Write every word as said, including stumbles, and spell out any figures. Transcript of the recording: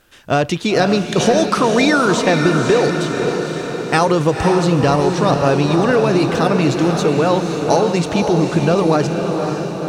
Uh, to keep, I mean, whole careers have been built out of opposing Donald Trump. I mean, you want to know why the economy is doing so well? All of these people who could otherwise